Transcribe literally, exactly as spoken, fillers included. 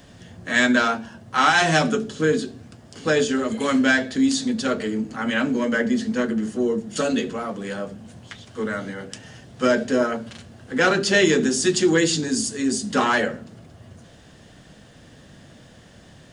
And uh, I have the ple pleasure of going back to Eastern Kentucky. I mean, I'm going back to Eastern Kentucky before Sunday, probably. I'll go down there. But uh, I got to tell you, the situation is, is dire.